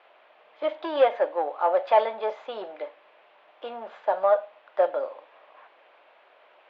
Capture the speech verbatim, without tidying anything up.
Fifty years ago, our challenges seemed insurmountable.